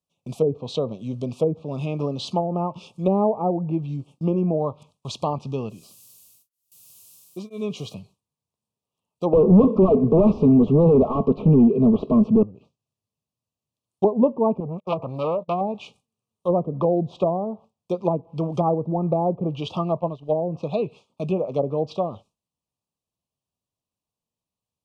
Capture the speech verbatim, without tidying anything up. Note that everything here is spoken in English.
and faithful servant. You've been faithful in handling a small amount. Now I will give you many more responsibilities. Isn't it interesting? So what looked like blessing was really the opportunity and the responsibility. What looked like a, like a merit badge or like a gold star that like the guy with one bag could have just hung up on his wall and said, hey, I did it. I got a gold star.